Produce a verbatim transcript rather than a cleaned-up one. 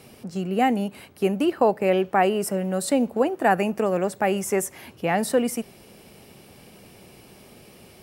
Giuliani, quien dijo que el país no se encuentra dentro de los países que han solicitado